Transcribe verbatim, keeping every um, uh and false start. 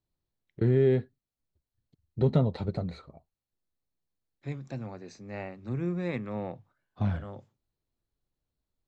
ええ、どんなの食べたんですか？食べたのはですね、ノルウェーの、はい。あの、